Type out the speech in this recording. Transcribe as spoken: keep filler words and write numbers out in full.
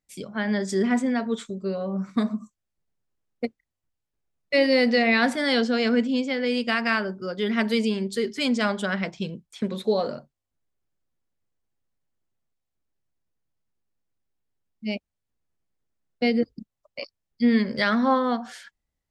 喜欢的，只是他现在不出歌了。对对对，然后现在有时候也会听一些 Lady Gaga 的歌，就是他最近最最近这张专还挺挺不错的。对对对对，嗯，然后